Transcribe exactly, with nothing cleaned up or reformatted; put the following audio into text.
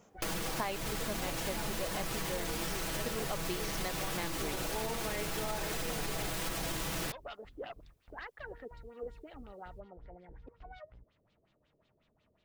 tightly connected to the epidermis through a basement membrane. Oh my god, I think